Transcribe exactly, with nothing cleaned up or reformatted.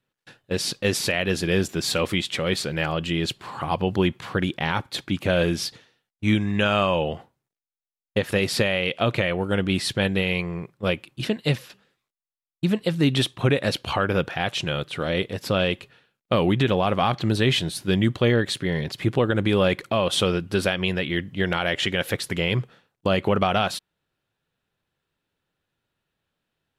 as as sad as it is, the Sophie's Choice analogy is probably pretty apt, because you know, if they say, okay, we're going to be spending, like, even if even if they just put it as part of the patch notes, right? It's like, oh, we did a lot of optimizations to the new player experience. People are going to be like, oh, so that, does that mean that you're you're not actually going to fix the game? Like, what about us?